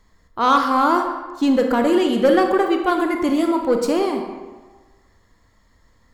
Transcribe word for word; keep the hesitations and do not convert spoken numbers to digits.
ஆஹா, இந்த கடையில இதெல்லாம் கூட விப்பாங்கன்னு தெரியாம போச்சே.